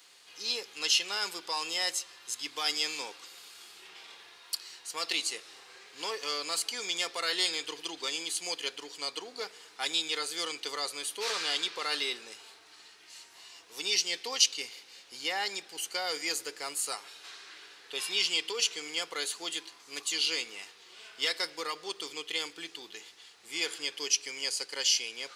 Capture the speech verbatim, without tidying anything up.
И начинаем выполнять сгибание ног. Смотрите, носки у меня параллельны друг другу, они не смотрят друг на друга, они не развернуты в разные стороны, они параллельны. В нижней точке я не пускаю вес до конца. То есть в нижней точке у меня происходит натяжение. Я как бы работаю внутри амплитуды. В верхней точке у меня сокращение